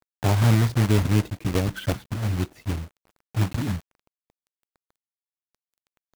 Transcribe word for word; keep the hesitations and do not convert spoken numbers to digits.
Daher müssen wir hier die Gewerkschaften einbeziehen und die